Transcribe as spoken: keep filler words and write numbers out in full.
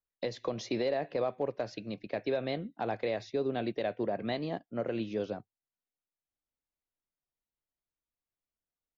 Es considera que va aportar significativament a la creació d'una literatura armènia no religiosa.